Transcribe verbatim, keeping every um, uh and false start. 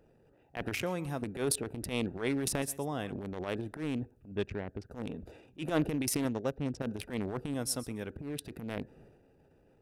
After showing how the ghosts are contained, Ray recites the line, "When the light is green, the trap is clean." Egon can be seen on the left-hand side of the screen working on something that appears to connect